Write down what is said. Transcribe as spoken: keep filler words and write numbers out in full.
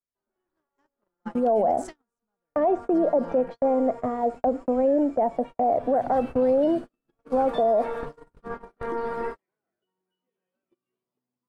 deal with. I see addiction as a brain deficit where our brains struggle